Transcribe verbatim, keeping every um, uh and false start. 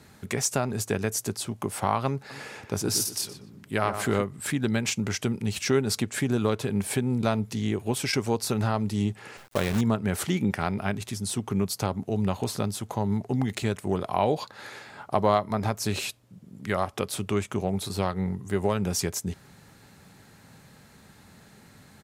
Gestern ist der letzte Zug gefahren. Das ist ja für viele Menschen bestimmt nicht schön. Es gibt viele Leute in Finnland, die russische Wurzeln haben, die, weil ja niemand mehr fliegen kann, eigentlich diesen Zug genutzt haben, um nach Russland zu kommen. Umgekehrt wohl auch. Aber man hat sich ja dazu durchgerungen zu sagen, wir wollen das jetzt nicht.